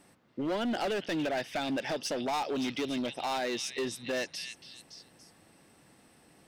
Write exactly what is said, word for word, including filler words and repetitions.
One other thing that I found that helps a lot when you're dealing with eyes is that